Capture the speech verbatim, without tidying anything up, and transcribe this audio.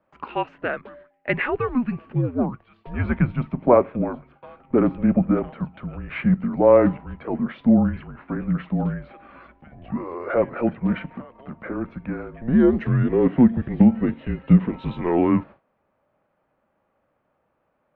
cost them, and how they're moving forward. Music is just a platform that has enabled them to, to reshape their lives, retell their stories, reframe their stories, uh, have a healthy relationship with their parents again. Me and Drew, you know, I feel like we can both make huge differences in our life.